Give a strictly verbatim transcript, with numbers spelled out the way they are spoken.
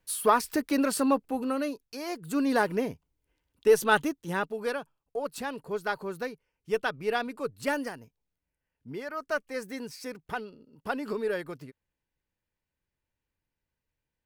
स्वास्थ्य केन्द्रसम्म पुग्न नै एक जुनी लाग्ने, त्यसमाथि त्यहाँ पुगेर ओछ्यान खोज्दा खोज्दै यता बिरामीको ज्यान जाने। मेरो त त्यस दिन शिर फनफनी घुमिरहेको थियो।